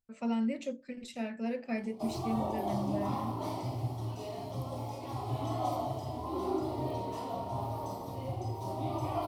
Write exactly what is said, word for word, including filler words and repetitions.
falan diye çok kült şarkıları kaydetmişliğim oluyor benim böyle.